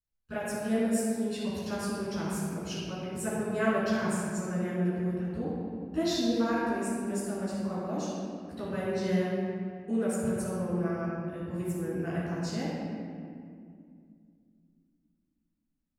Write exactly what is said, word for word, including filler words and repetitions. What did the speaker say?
pracujemy z kimś od czasu do czasu, na przykład jak zapewniamy czas zadaniami na pół etatu, też nie warto jest inwestować w kogoś, kto będzie u nas pracował na, powiedzmy, na etacie,